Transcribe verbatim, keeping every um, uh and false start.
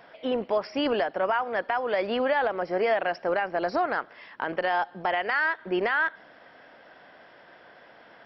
Impossible trobar una taula lliure a la majoria de restaurants de la zona. Entre berenar, dinar